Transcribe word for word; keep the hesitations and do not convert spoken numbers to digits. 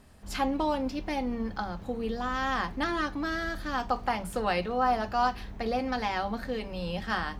ชั้นบนที่เป็นพูลวิลล่าน่ารักมากค่ะตกแต่งสวยด้วยแล้วก็ไปเล่นมาแล้วเมื่อคืนนี้ค่ะ